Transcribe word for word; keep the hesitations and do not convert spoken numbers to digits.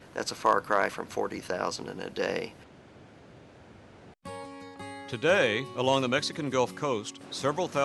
That's a far cry from forty thousand in a day. Today, along the Mexican Gulf Coast, several thousand